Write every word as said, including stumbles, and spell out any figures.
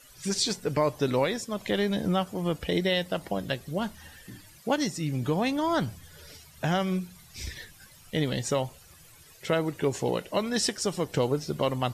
Is this just about the lawyers not getting enough of a payday at that point? Like, what? What is even going on? Um. Anyway, so try would go forward. On the sixth of October, it's about a month